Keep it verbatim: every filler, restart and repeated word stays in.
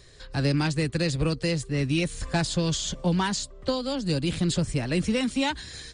además de tres brotes de diez casos o más, todos de origen social. La incidencia